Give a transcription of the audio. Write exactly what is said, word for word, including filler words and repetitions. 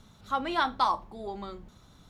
เขาไม่ยอมตอบกูมึง